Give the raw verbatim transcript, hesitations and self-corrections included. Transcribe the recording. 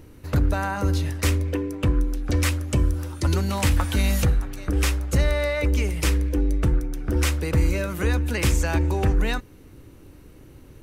About you. Oh, no, no, I can't take it. Baby, every place I go,